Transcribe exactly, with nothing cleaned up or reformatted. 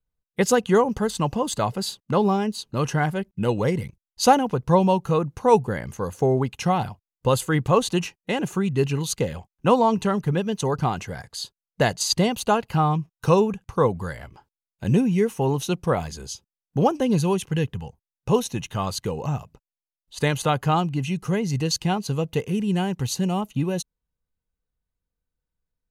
It's like your own personal post office. No lines, no traffic, no waiting. Sign up with promo code PROGRAM for a four-week trial, plus free postage and a free digital scale. No long-term commitments or contracts. That's Stamps dot com, code PROGRAM. A new year full of surprises. But one thing is always predictable. Postage costs go up. Stamps dot com gives you crazy discounts of up to eighty-nine percent off U S